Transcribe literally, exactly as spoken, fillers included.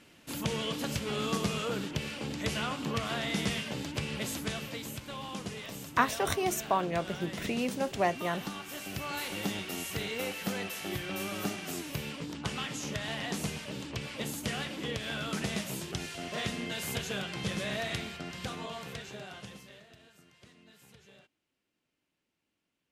Allwch chi esbonio beth yw prif nodweddion?